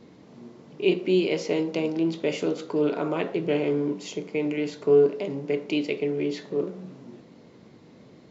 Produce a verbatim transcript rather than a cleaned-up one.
A P S N Tanglin Special School Ahmad Ibrahim Secondary School and Beatty Secondary School